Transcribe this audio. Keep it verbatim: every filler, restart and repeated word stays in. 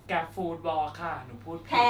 แกฟูดบอลค่ะหนูพูดผิด